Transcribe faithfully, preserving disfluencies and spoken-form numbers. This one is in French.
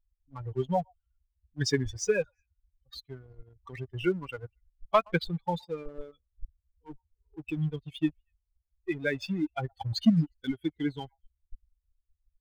malheureusement. Mais c'est nécessaire, parce que quand j'étais jeune, moi j'avais pas de personnes trans euh, auxquelles m'identifier. Et là ici, avec Transkids, le fait que les enfants